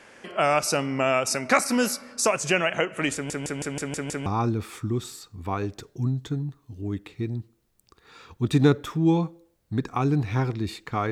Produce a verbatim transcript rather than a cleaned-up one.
Uh, some, uh, some customers started to generate hopefully some, some, some, some, some, some. Aale, Fluss, Wald unten, ruhig hin. Und die Natur mit allen Herrlichkeiten